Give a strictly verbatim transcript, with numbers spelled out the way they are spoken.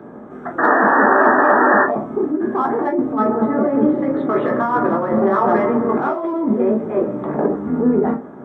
Flight two eighty-six for Chicago is now ready for... Oh, okay.